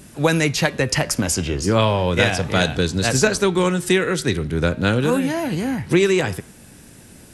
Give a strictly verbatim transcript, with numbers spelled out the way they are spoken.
When they check their text messages. Oh, that's yeah, a bad yeah. business. That's Does that still go on in theatres? They don't do that now, do oh, they? Oh, yeah, yeah. Really? I think...